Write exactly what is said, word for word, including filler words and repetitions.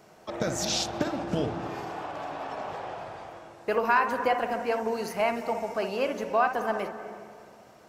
Estampou. Pelo rádio, tetracampeão Lewis Hamilton, companheiro de Bottas na Mercedes.